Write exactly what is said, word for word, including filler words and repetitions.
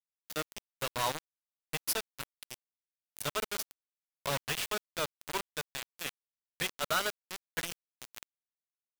सभी दबावों जबरदस्ती और रिश्वत का विरोध करते हुए वे अदालत में खड़ी।